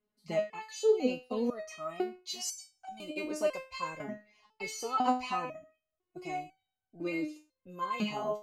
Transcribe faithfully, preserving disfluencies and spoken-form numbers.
that actually over time, just, I mean, it was like a pattern. I saw a pattern, okay, with my health